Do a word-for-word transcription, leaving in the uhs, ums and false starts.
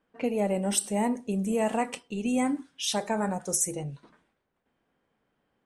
Indarkeriaren ostean indiarrak hirian sakabanatu ziren.